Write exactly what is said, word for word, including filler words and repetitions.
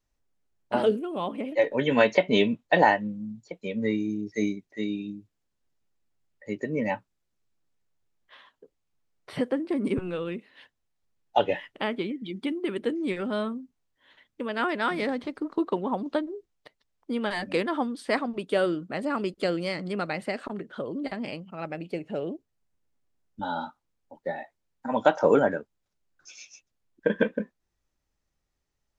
Ờ, Ừ, nó ngộ vậy. dạ, ủa nhưng mà trách nhiệm ấy là trách nhiệm thì thì thì thì tính như nào? Sẽ tính cho nhiều người. Ok. À, chịu trách nhiệm chính thì phải tính nhiều hơn. Nhưng mà nói thì nói Ừ. vậy thôi chứ cứ cuối cùng cũng không tính. Nhưng mà kiểu nó không sẽ không bị trừ, bạn sẽ không bị trừ nha, nhưng mà bạn sẽ không được thưởng chẳng hạn, hoặc là bạn bị trừ thưởng. À, ok, không mà có thưởng là được.